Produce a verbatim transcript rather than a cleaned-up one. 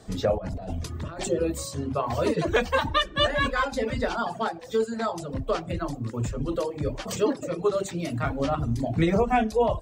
女校完蛋了。他觉得吃饱，而且而且你刚刚前面讲那种换，就是那种什么断片那种，我全部都有，就全部都亲眼看过，那很猛。你都看过？